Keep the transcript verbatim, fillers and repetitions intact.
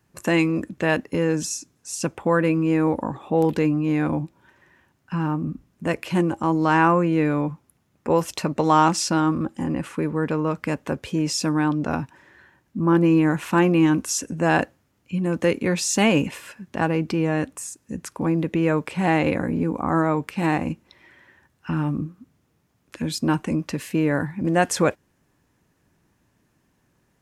thing that is supporting you or holding you, um, that can allow you both to blossom, and if we were to look at the piece around the money or finance, that, you know, that you're safe, that idea it's it's going to be okay, or you are okay. Um, there's nothing to fear. I mean, that's what